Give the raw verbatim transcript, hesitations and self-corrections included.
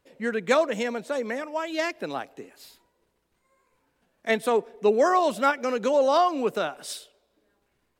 You're to go to him and say, man, why are you acting like this? And so the world's not going to go along with us.